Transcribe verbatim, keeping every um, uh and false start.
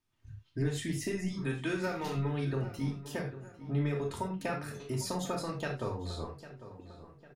Je suis saisi de deux amendements identiques, numéros trente-quatre et cent soixante-quatorze.